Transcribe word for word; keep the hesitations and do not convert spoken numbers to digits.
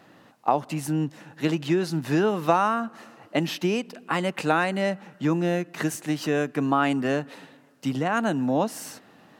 Auch diesem religiösen Wirrwarr entsteht eine kleine, junge christliche Gemeinde, die lernen muss,